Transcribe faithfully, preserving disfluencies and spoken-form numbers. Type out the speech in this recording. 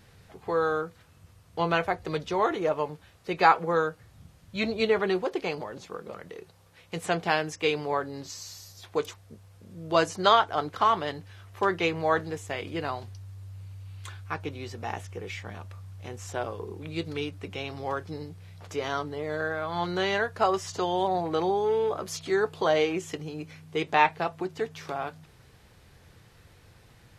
were, well, matter of fact, the majority of them they got were, you you never knew what the game wardens were going to do. And sometimes game wardens, which was not uncommon for a game warden to say, you know, I could use a basket of shrimp. And so you'd meet the game warden down there on the intercoastal, a little obscure place, and he they back up with their truck.